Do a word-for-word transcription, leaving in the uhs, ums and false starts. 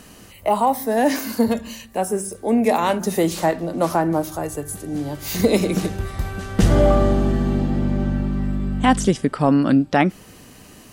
erhoffe, dass es ungeahnte Fähigkeiten noch einmal freisetzt in mir. Herzlich willkommen und danke.